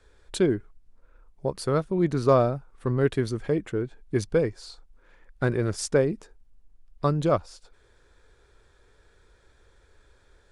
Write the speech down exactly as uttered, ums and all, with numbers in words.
two. Whatsoever we desire from motives of hatred is base, and in a state unjust.